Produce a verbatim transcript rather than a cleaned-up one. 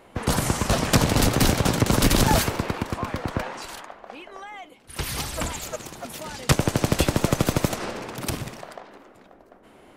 Fire, friends. Eating lead. Off the left. I'm spotted.